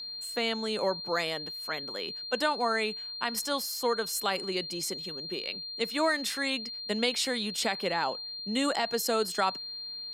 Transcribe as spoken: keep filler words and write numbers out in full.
family or brand friendly. But don't worry, I'm still sort of slightly a decent human being. If you're intrigued, then make sure you check it out. New episodes drop